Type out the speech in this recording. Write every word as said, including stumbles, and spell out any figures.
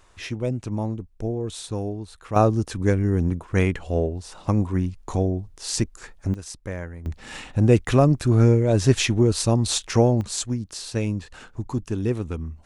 She went among the poor souls crowded together in the great halls, hungry, cold, sick, and despairing, and they clung to her as if she were some strong, sweet saint who could deliver them